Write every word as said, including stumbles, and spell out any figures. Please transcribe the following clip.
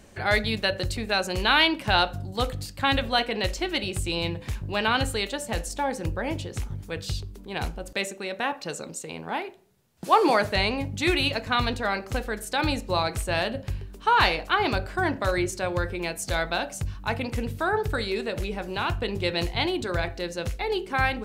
Argued that the two thousand nine cup looked kind of like a nativity scene when honestly it just had stars and branches on it, which, you know, that's basically a baptism scene, right? One more thing, Judy, a commenter on Clifford Stummy's blog, said, "Hi, I am a current barista working at Starbucks. I can confirm for you that we have not been given any directives of any kind